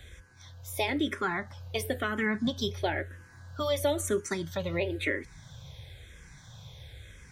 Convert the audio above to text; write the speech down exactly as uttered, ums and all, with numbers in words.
Sandy Clark is the father of Nicky Clark, who has also played for the Rangers.